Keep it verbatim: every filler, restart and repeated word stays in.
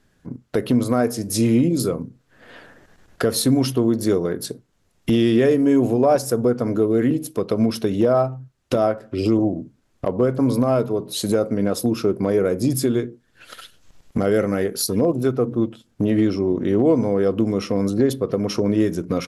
таким, знаете, девизом ко всему, что вы делаете. И я имею власть об этом говорить, потому что я так живу. Об этом знают, вот сидят, меня слушают мои родители. Наверное, сынок где-то тут, не вижу его, но я думаю, что он здесь, потому что он едет наш